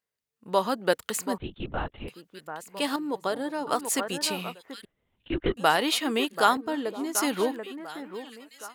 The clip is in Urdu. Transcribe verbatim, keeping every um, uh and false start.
بہت بدقسمتی کی بات ہے کہ ہم مقررہ وقت سے پیچھے ہیں کیونکہ بارش ہمیں کام پر لگنے سے روک